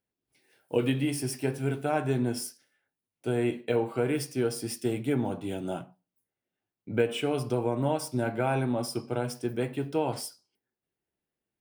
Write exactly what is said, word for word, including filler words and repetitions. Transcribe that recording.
O didysis ketvirtadienis tai Eucharistijos įsteigimo diena. Bet šios dovanos negalima suprasti be kitos.